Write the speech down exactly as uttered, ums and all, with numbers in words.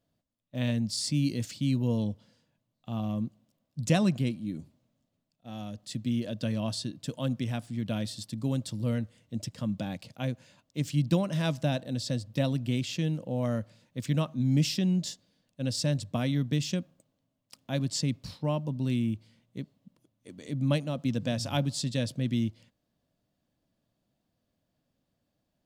and see if he will um, delegate you uh, to be a diocese, to on behalf of your diocese, to go and to learn and to come back. I, if you don't have that, in a sense, delegation, or if you're not missioned, in a sense, by your bishop, I would say probably it, it, it might not be the best. I would suggest maybe